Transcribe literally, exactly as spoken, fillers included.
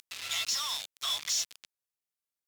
That's all, folks.